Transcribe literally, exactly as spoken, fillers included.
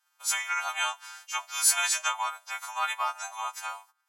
그래서 일을 하면 좀 느슨해진다고 하는데 그 말이 맞는 것 같아요.